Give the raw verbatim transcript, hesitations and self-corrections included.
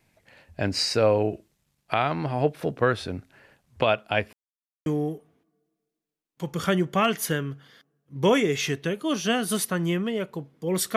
And so I'm a hopeful person, but I... popychaniu palcem boję się tego, że zostaniemy jako Polska